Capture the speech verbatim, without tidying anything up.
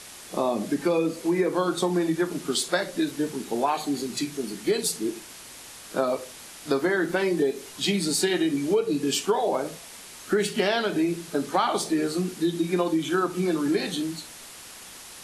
Uh, because we have heard so many different perspectives, different philosophies and teachings against it. Uh, the very thing that Jesus said that he wouldn't destroy, Christianity and Protestantism, you know, these European religions,